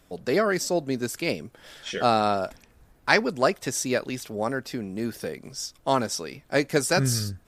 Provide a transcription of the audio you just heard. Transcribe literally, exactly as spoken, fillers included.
They already sold me this game. Sure. Uh, I would like to see at least one or two new things, honestly, because that's mm.